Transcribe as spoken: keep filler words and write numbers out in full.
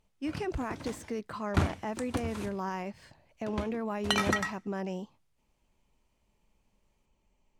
You can practice good karma every day of your life and wonder why you never have money.